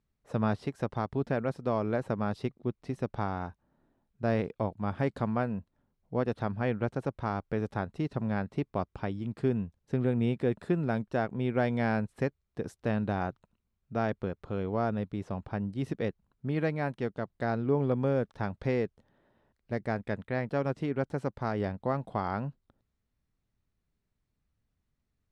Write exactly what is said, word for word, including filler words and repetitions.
สมาชิกสภาผู้แทนราษฎรและสมาชิกวุฒิสภาได้ออกมาให้คำมั่นว่าจะทำให้รัฐสภาเป็นสถานที่ทำงานที่ปลอดภัยยิ่งขึ้นซึ่งเรื่องนี้เกิดขึ้นหลังจากมีรายงาน Set the Standard ได้เปิดเผยว่าในปี สองพันยี่สิบเอ็ด มีรายงานเกี่ยวกับการล่วงละเมิดทางเพศและการกลั่นแกล้งเจ้าหน้าที่รัฐสภาอย่างกว้างขวาง